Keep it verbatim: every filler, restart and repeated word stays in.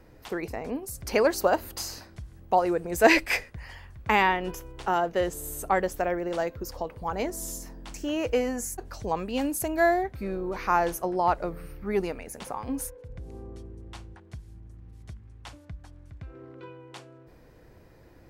three things: Taylor Swift, Bollywood music, and uh, this artist that I really like who's called Juanes. He is a Colombian singer who has a lot of really amazing songs.